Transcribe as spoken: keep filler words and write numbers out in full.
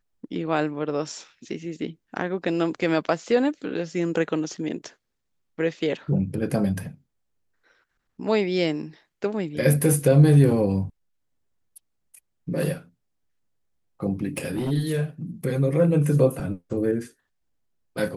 Igual por dos. Sí, sí, sí. Algo que no, que me apasione, pero sin reconocimiento. Prefiero. completamente. Muy bien. Tú muy bien. Este está medio, vaya, complicadilla, pero realmente no tanto. Es,